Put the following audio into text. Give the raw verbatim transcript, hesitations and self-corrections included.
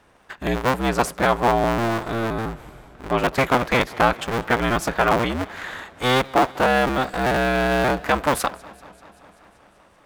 głównie za sprawą może Trick or Treat, tak, czyli uprawnienia Halloween, i potem Krampusa.